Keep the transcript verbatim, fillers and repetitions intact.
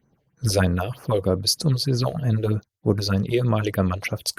Sein Nachfolger bis zum Saisonende wurde sein ehemaliger Mannschaftskameradschaft